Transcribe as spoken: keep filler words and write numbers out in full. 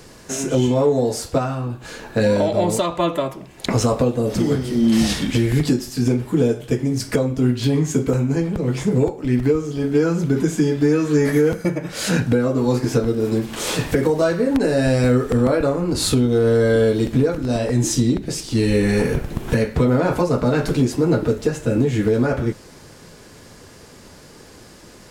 Au moment où on se parle. Euh, on on s'en reparle tantôt. On s'en reparle tantôt, ok. J'ai vu que tu utilisais beaucoup la technique du counter-jinx cette année. Donc, oh, les Bills, les Bills, mettez ces Bills, les gars. Ben hâte de voir ce que ça va donner. Fait qu'on dive in euh, right on sur euh, les playoffs de la N C A A, parce que, euh, ben, premièrement, à force d'en parler à toutes les semaines dans le podcast cette année, j'ai vraiment appris.